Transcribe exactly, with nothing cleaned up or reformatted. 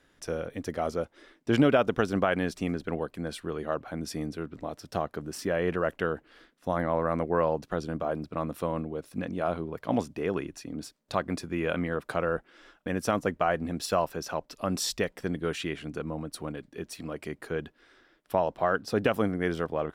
to, into Gaza. There's no doubt that President Biden and his team has been working this really hard behind the scenes. There's been lots of talk of the C I A director flying all around the world. President Biden's been on the phone with Netanyahu like almost daily, it seems, talking to the Emir of Qatar. And it sounds like Biden himself has helped unstick the negotiations at moments when it, it seemed like it could fall apart. So I definitely think they deserve a lot of